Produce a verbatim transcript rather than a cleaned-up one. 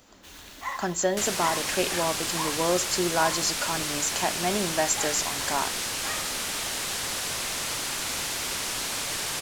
Concerns about a trade war between the world's two largest economies kept many investors on guard.